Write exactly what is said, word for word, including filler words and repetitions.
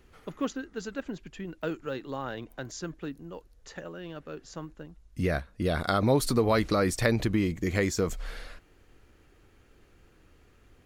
Of course, there's a difference between outright lying and simply not telling about something. Yeah, yeah. Uh, most of the white lies tend to be the case of